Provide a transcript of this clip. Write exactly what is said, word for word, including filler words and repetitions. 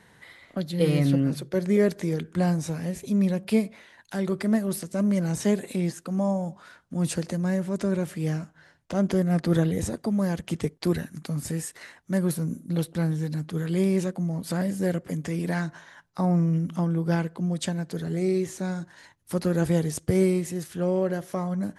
Oye, suena Em, súper divertido el plan, ¿sabes? Y mira que algo que me gusta también hacer es como mucho el tema de fotografía, tanto de naturaleza como de arquitectura. Entonces, me gustan los planes de naturaleza, como, ¿sabes? De repente ir a, a un, a un lugar con mucha naturaleza, fotografiar especies, flora, fauna.